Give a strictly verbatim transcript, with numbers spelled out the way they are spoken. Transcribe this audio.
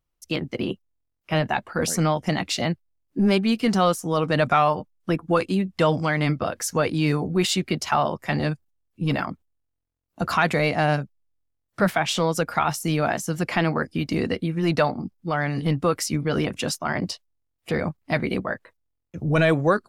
Anthony, kind of that personal right. connection. Maybe you can tell us a little bit about like what you don't learn in books, what you wish you could tell kind of, you know, a cadre of professionals across the U S of the kind of work you do that you really don't learn in books, you really have just learned through everyday work. When I work